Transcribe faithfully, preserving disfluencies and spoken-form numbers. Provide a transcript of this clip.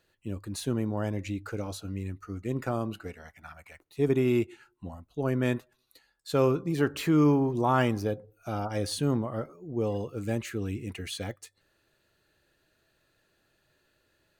you know, consuming more energy could also mean improved incomes, greater economic activity, more employment. So these are two lines that uh, I assume are, will eventually intersect.